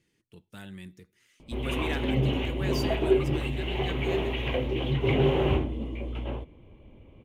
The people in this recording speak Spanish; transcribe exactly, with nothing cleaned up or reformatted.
Totalmente. Y pues mira, aquí lo que voy a hacer, la misma dinámica, fíjate.